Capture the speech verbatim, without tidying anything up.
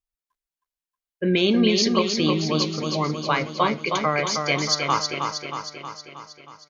The main musical theme was performed by funk guitarist Dennis Coffey.